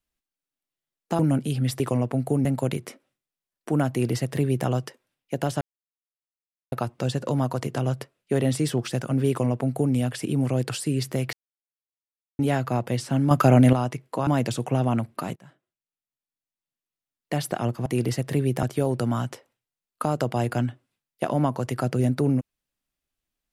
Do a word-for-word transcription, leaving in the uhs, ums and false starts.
Taunnon ihmisviikonlopun kundenkodit, punatiiliset rivitalot ja tasakattoiset omakotitalot, joiden sisukset on viikonlopun kunniaksi imuroitu siisteiksi. Jääkaapeissa on makaronilaatikkoa ja maitosuklaavanukkaita. Tästä alkavat tiiliset rivitaat joutomaat, kaatopaikan ja omakotikatujen tunnu.